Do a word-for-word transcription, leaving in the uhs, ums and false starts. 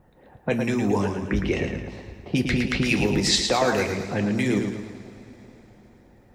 A new one begins. T P P will be starting a new